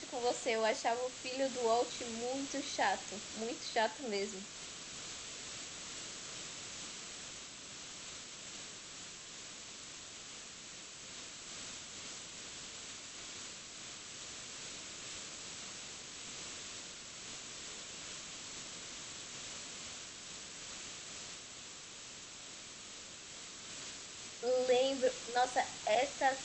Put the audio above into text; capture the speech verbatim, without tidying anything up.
Com você, eu achava o filho do Walt muito chato, muito chato mesmo. Lembro, nossa, essa